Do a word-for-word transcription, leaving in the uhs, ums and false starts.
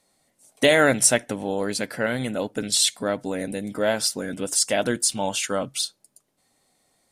They are insectivores occurring in open scrubland and grassland with scattered small shrubs.